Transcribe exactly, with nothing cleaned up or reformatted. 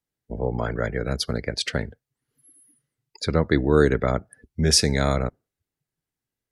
the whole mind right here. That's when it gets trained. So don't be worried about missing out on